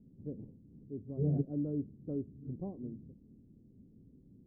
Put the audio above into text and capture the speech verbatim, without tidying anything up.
It's like, yeah. And those those compartments